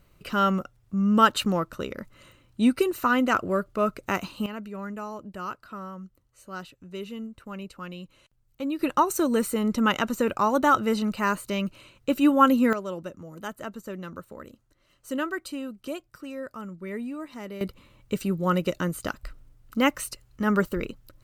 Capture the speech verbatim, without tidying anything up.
become much more clear. You can find that workbook at hannahbjorndal.com slash vision 2020. And you can also listen to my episode all about vision casting if you want to hear a little bit more. That's episode number forty. So number two, get clear on where you are headed if you want to get unstuck. Next, number three,